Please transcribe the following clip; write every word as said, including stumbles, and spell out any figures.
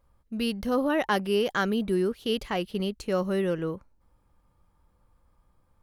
বৃদ্ধ হোৱাৰ আগেয়ে আমি দুয়ো সেই ঠাইখিনিত থিয় হৈ ৰলোঁ